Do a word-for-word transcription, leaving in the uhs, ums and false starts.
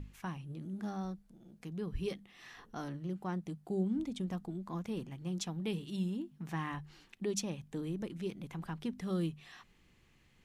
phải những uh, cái biểu hiện uh, liên quan tới cúm thì chúng ta cũng có thể là nhanh chóng để ý và đưa trẻ tới bệnh viện để thăm khám kịp thời.